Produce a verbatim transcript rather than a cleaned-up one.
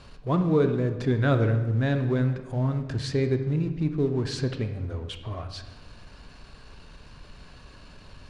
One word led to another, and the man went on to say that many people were settling in those parts.